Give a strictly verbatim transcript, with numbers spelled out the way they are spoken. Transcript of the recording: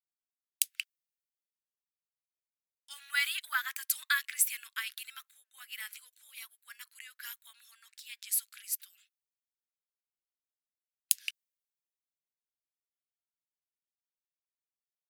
Omweri wa gatatu akristiano aingĩ nĩ makũngũagĩra thigũkũ ya gũkua na kũriũka kwa mũhonokia Jesu Kristo.